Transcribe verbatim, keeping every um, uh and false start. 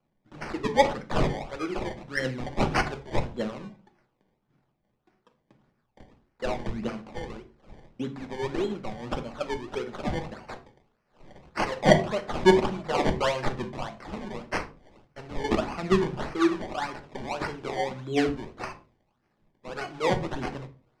It depicts a little grim down, down from down forward, with the remaining dollars and one hundred thirty-seven dollars. So all collect fifteen thousand dollars of the black homework, and there was one hundred thirty-five thousand dollars more books. Why not know because